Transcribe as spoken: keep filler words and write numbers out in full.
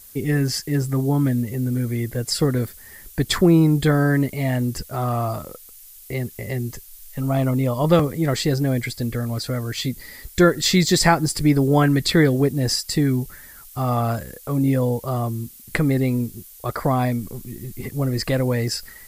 is is the woman in the movie that's sort of between Dern and uh and and and Ryan O'Neal. Although, you know, she has no interest in Dern whatsoever. She Dern, she just happens to be the one material witness to uh O'Neal um committing a crime, one of his getaways,